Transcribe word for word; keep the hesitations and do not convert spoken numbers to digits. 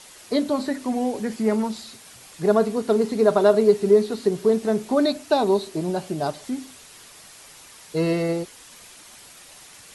Entonces, como decíamos, Gramático establece que la palabra y el silencio se encuentran conectados en una sinapsis. Eh,